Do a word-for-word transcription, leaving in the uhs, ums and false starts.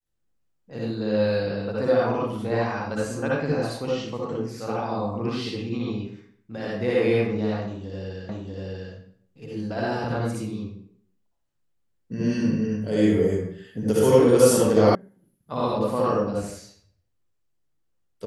ال- بتابع برضه سباحة، بس مركز على السكواش الفترة دي الصراحة. نور الشربيني مأدية جامد يعني، اللي بقالها ثماني سنين. امم ايوه ايوه. انت فرجة بس ما بتلعب؟ اه بتفرج بس.